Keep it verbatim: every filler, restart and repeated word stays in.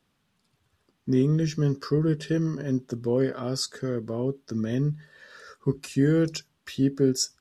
The Englishman prodded him and the boy asked her about the man who cured people's